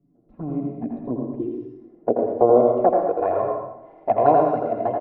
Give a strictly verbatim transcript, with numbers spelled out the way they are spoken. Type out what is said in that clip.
I had told peace, but the sparrows kept the title, and lastly, in